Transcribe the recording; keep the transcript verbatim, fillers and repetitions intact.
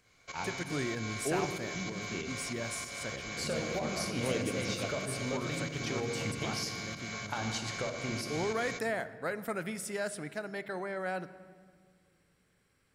Typically in the south end, where the E C S section is. So what's E C S? She's got this lovely dual two-piece, and she's got these. Well, we're right there, right in front of E C S, and we kind of make our way around.